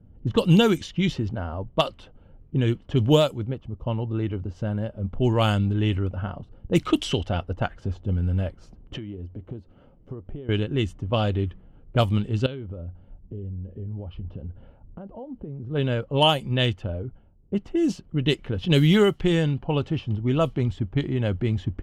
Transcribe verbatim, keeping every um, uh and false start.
he's got no excuses now but, you know, to work with Mitch McConnell, the leader of the Senate, and Paul Ryan, the leader of the House. They could sort out the tax system in the next two years because for a period at least divided government is over in, in Washington. And on things, you know, like NATO, it is ridiculous. You know, European politicians, we love being superior, you know, being superior.